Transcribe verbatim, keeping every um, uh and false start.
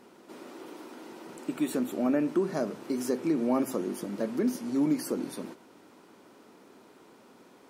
equations one and two have exactly one solution. That means unique solution.